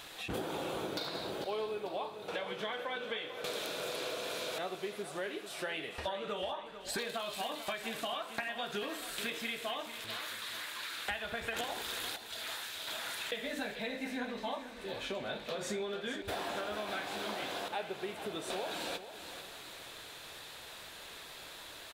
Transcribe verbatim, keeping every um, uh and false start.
Oil in the wok. Now we dry fry the beef. Now the beef is ready, strain it. On the wok, sweet and sour sauce, hoisin sauce, pineapple juice, sweet chili sauce. Add the vegetable. If it's a, can you teach me how to sauce? Yeah, sure man. First thing you want to do, turn it on maximum heat. Add the beef to the sauce.